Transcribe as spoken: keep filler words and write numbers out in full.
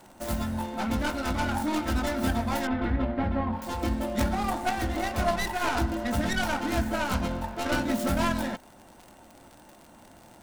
A mi chato de Mala Azul que también nos acompaña, mi querido muchacho. Y a todos ustedes, mi gente bonita, que se viene a la fiesta tradicional.